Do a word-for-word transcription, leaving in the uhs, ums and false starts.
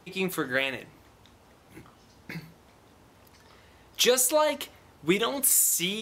taking for granted. Just like we don't see